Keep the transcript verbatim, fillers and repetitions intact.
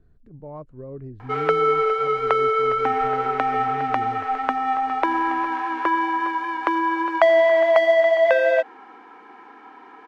Both wrote his numerous observations and